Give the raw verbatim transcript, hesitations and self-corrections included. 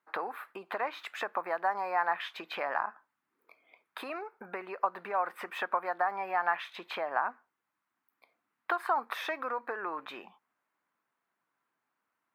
i treść przepowiadania Jana Chrzciciela. Kim byli odbiorcy przepowiadania Jana Chrzciciela? To są trzy grupy ludzi.